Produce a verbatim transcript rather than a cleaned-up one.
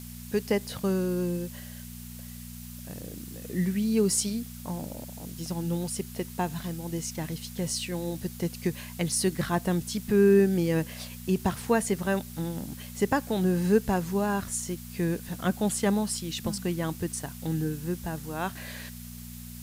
peut-être euh, euh, lui aussi, en, en disant non, c'est peut-être pas vraiment des scarifications, peut-être qu'elle se gratte un petit peu, mais euh, et parfois c'est vrai, on, c'est pas qu'on ne veut pas voir, c'est que enfin, inconsciemment si, je pense qu'il y a un peu de ça, on ne veut pas voir.